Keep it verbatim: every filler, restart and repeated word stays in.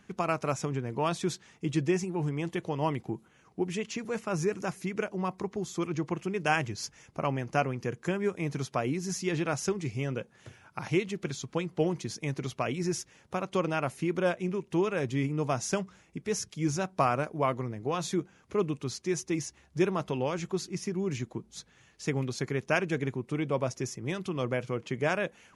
para a atração de negócios e de desenvolvimento econômico. O objetivo é fazer da fibra uma propulsora de oportunidades, para aumentar o intercâmbio entre os países e a geração de renda. A rede pressupõe pontes entre os países para tornar a fibra indutora de inovação e pesquisa para o agronegócio, produtos têxteis, dermatológicos e cirúrgicos. Segundo o secretário de Agricultura e do Abastecimento, Norberto Ortigara,